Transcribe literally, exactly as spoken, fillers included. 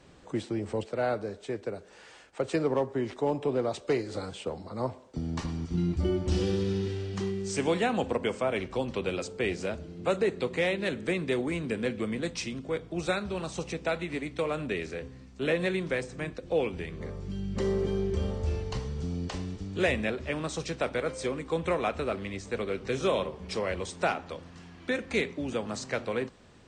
acquisto di infostrade, eccetera, facendo proprio il conto della spesa, insomma, no? Se vogliamo proprio fare il conto della spesa, va detto che Enel vende Wind nel duemilacinque usando una società di diritto olandese, l'Enel Investment Holding. L'Enel è una società per azioni controllata dal Ministero del Tesoro, cioè lo Stato. Perché usa una scatoletta